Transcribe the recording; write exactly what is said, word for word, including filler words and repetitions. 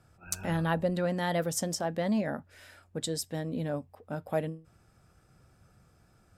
Wow. And I've been doing that ever since I've been here, which has been, you know, uh, quite a